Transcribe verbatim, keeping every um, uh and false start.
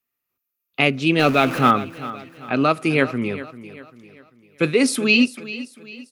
at gmail dot com. I'd love to hear from you. For this week,